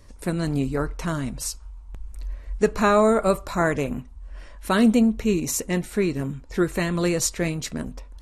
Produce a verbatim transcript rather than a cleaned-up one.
from the New York Times. The Power of Parting: Finding Peace and Freedom Through Family Estrangement